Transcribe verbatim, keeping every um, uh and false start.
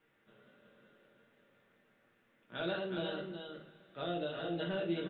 على أن قال أن هذه